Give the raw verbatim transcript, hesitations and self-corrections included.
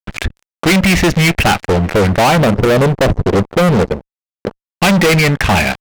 Greenpeace's new platform for environmental and investigative journalism. I'm Damien Kaya,